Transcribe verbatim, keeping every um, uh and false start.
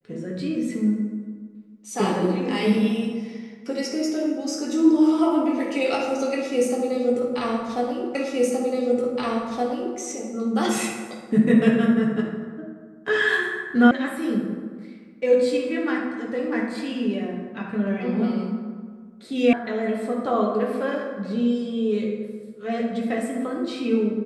Sabe? Pesadíssimo. Aí, por isso que eu estou em busca de um hobby, porque a fotografia está me levando à falência, está me levando à falência. Não dá certo. Não, assim, eu tive uma, eu tenho uma tia aqui no meu irmão, Uhum. que ela era fotógrafa de, de festa infantil.